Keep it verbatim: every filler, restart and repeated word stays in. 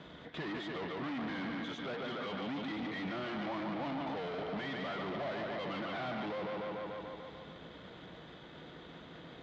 Case of three men suspected of leaking a nine one one call made by the wife of an A B L A